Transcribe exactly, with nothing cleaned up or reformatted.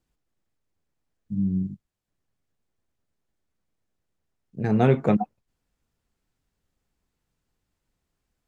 うん。な、なるかな。